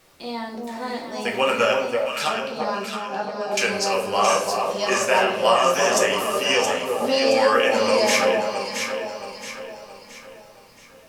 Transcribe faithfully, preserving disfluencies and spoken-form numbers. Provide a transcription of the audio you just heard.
And currently, I think one of the connotations of love is that love is a feeling or an emotion.